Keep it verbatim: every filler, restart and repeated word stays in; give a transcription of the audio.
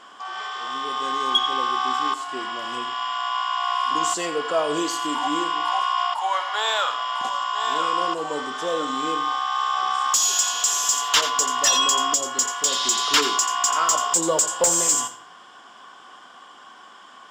New single called Hit Stick, you hear me? Cornell. You ain't on no mother clothes, you hear me? Fuck about no motherfucking clip. I'll pull up on that